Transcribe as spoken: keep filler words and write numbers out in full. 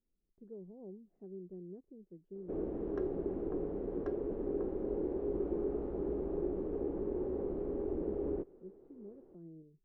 to go home, having done nothing for Jamie. It's too mortifying.